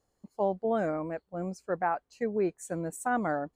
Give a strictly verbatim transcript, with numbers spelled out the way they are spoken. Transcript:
full bloom. It blooms for about two weeks in the summer.